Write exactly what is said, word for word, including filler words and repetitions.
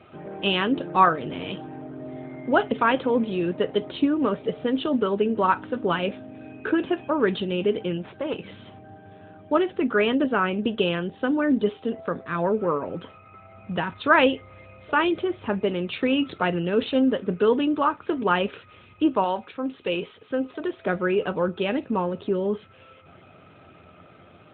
and R N A. What if I told you that the two most essential building blocks of life could have originated in space? What if the grand design began somewhere distant from our world? That's right. Scientists have been intrigued by the notion that the building blocks of life evolved from space since the discovery of organic molecules